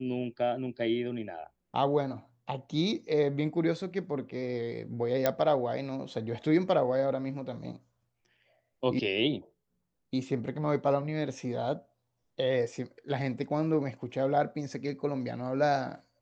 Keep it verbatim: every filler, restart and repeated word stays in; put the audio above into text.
nunca, nunca he ido ni nada. Ah, bueno, aquí es bien curioso que porque voy allá a Paraguay, ¿no? O sea, yo estudio en Paraguay ahora mismo también. Ok, Y, y siempre que me voy para la universidad, eh, si- la gente cuando me escucha hablar piensa que el colombiano habla